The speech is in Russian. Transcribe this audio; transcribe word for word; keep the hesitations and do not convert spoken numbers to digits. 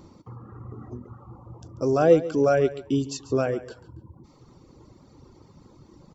Like, like, it, like.